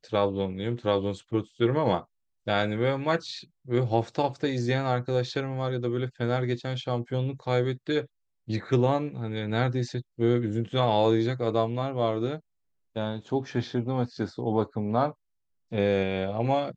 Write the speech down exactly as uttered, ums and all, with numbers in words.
Trabzonluyum. Trabzonspor tutuyorum ama yani böyle maç böyle hafta hafta izleyen arkadaşlarım var ya da böyle Fener geçen şampiyonluk kaybetti. Yıkılan hani neredeyse böyle üzüntüden ağlayacak adamlar vardı. Yani çok şaşırdım açıkçası o bakımdan. Ee, ama